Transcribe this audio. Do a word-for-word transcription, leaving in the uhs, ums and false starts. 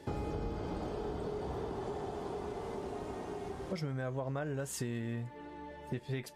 Moi je me mets à avoir mal là, c'est... C'est fait exprès.